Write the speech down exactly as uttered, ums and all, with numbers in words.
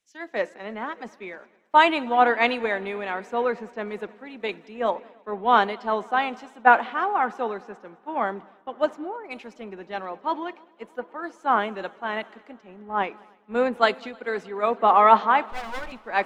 surface and an atmosphere. Finding water anywhere new in our solar system is a pretty big deal. For one, it tells scientists about how our solar system formed, but what's more interesting to the general public, it's the first sign that a planet could contain life. Moons like Jupiter's Europa are a high priority for